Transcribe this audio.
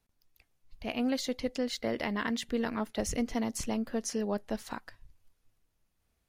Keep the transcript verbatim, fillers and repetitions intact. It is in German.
Der englische Titel stellt eine Anspielung auf das Internet-Slang-Kürzel What the Fuck?